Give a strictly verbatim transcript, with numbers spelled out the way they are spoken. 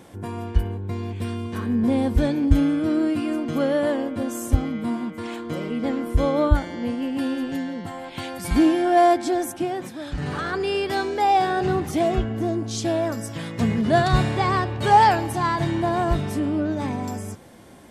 I never knew you were the someone waiting for me, 'cause we were just kids. I need a man who'll take the chance on love that burns hot enough to